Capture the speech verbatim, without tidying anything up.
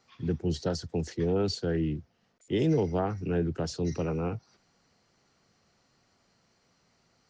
depositar essa confiança e, e inovar na educação do Paraná.